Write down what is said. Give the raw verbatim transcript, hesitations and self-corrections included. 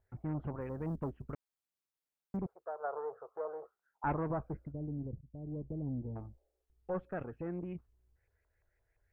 sobre el evento y su visitar las redes sociales arroba Festival Universitario de la UNGOA. Óscar Reséndiz,